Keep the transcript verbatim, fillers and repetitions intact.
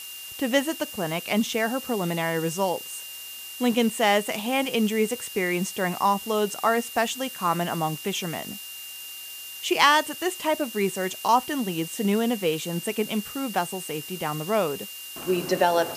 to visit the clinic and share her preliminary results. Lincoln says hand injuries experienced during offloads are especially common among fishermen. She adds that this type of research often leads to new innovations that can improve vessel safety down the road. We developed